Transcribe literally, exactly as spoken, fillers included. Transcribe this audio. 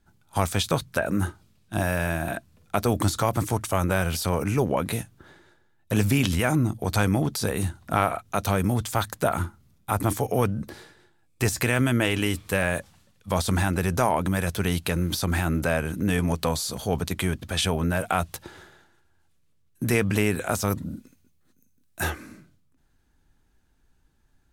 har förstått den. Eh, att okunskapen fortfarande är så låg. Eller viljan att ta emot sig. Att ta emot fakta. Att man får, och det skrämmer mig lite vad som händer idag med retoriken som händer nu mot oss H B T Q-personer. Att det blir, alltså...